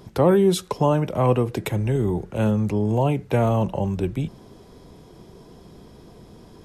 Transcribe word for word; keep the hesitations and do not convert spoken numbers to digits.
Darius climbed out of the canoe and lied down on the beach.